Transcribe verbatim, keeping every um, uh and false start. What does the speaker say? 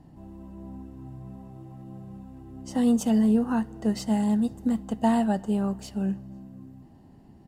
Sain selle juhatuse mitmete päevade jooksul.